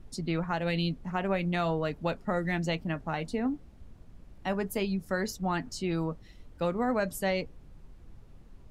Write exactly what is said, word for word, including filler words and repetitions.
to do? How do I need, how do I know like what programs I can apply to? I would say you first want to go to our website,